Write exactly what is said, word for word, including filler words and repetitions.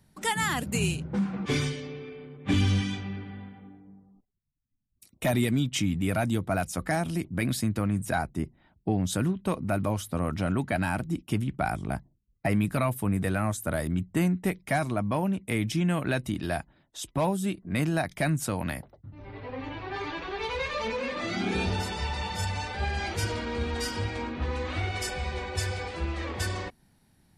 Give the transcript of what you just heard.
Canardi. Cari amici di Radio Palazzo Carli, ben sintonizzati. Un saluto dal vostro Gianluca Nardi che vi parla. Ai microfoni della nostra emittente Carla Boni e Gino Latilla, sposi nella canzone.